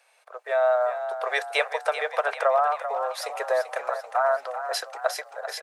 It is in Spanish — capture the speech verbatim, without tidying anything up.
propia, tus propios tiempos también para el trabajo, sin que te estén mandando, ese, así, ese